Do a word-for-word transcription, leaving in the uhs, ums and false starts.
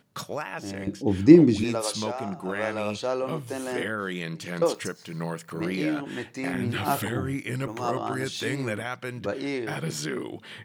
classics. עובדים בשביל הרשע, אבל הרשע לא נותן להם ניצוץ. בעיר מתים מן עכו, כלומר האנשים בעיר